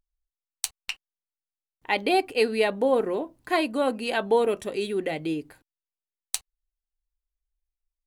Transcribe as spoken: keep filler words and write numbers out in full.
Adek ewi aboro ka igo gi aboro to iyudo adek.